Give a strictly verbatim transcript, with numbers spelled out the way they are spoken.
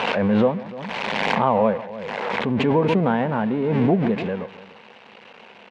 Amazon? हां होय, तुमचे कडसून हांवें हालीं एक बूक घेतलेलो.